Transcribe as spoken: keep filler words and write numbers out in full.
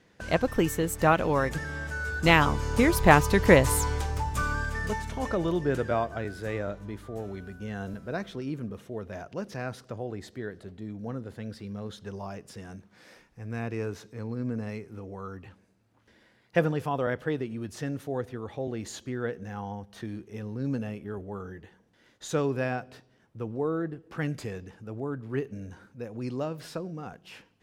epiclesis dot org. Now, here's Pastor Chris. Let's talk a little bit about Isaiah before we begin, but actually even before that, let's ask the Holy Spirit to do one of the things He most delights in, and that is illuminate the Word. Heavenly Father, I pray that You would send forth Your Holy Spirit now to illuminate Your Word, so that the Word printed, the Word written, that we love so much,